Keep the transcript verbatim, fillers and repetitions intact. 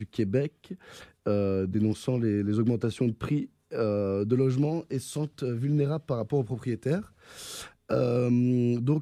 du Québec, euh, dénonçant les, les augmentations de prix euh, de logements et se sentent vulnérables par rapport aux propriétaires. Euh, donc